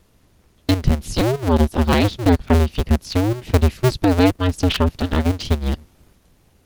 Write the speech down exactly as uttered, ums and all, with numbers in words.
Intention war das Erreichen der Qualifikation für die Fußball-Weltmeisterschaft in Argentinien.